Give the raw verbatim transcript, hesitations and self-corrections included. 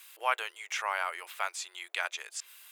Why don't you try out your fancy new gadgets?